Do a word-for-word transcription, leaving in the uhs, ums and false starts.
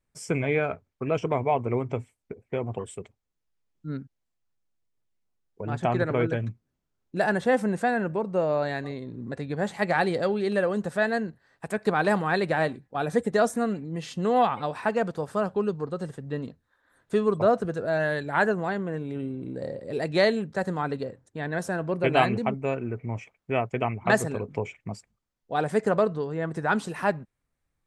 بس ان هي كلها شبه بعض لو انت في فئه متوسطه. امم. ولا انت عشان كده انا عندك راي بقول لك، تاني؟ لا انا شايف ان فعلا البورده يعني ما تجيبهاش حاجه عاليه قوي الا لو انت فعلا هتركب عليها معالج عالي. وعلى فكره دي اصلا مش نوع او حاجه بتوفرها كل البوردات اللي في الدنيا. في صح. بوردات بتبقى لعدد معين من ال- الاجيال بتاعت المعالجات. يعني مثلا البورده اللي تدعم عندي لحد ال اتناشر، تدعم تدعم لحد ال مثلا. تلتاشر مثلا. وعلى فكره برضو هي ما تدعمش لحد